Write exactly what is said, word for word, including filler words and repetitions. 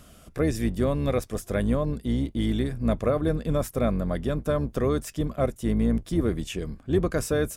произведен, распространен и или направлен иностранным агентом Троицким Артемием Кивовичем, либо касается